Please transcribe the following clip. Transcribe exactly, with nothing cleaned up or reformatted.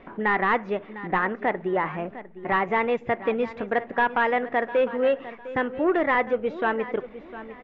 अपना राज्य दान कर दिया है। राजा ने सत्यनिष्ठ व्रत का पालन करते हुए संपूर्ण राज्य विश्वामित्र